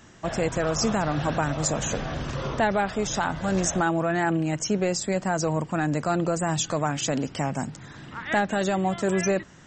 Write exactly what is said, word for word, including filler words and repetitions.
اعتراضی در آنها برگزار شد. در برخی شهرها نیز ماموران امنیتی به سوی تظاهر کنندگان گاز اشک‌آور شلیک کردند. در تجمعات روز